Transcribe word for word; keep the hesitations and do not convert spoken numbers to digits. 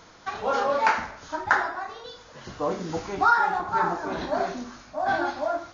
Ito, bukit. Bukit, bukit, bukit.